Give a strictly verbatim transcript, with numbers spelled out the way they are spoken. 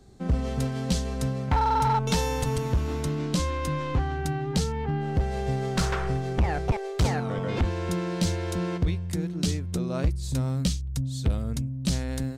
We could leave the lights on, suntan.